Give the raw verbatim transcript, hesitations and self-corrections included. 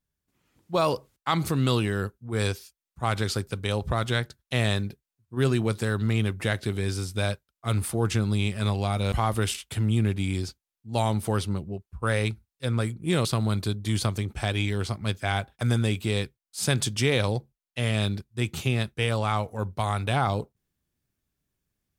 Well, I'm familiar with projects like the Bail Project, and really what their main objective is, is that unfortunately in a lot of impoverished communities, law enforcement will prey and like, you know, someone to do something petty or something like that. And then they get sent to jail and they can't bail out or bond out.